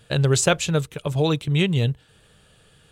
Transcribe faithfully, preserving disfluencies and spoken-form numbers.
and the reception of, of Holy Communion,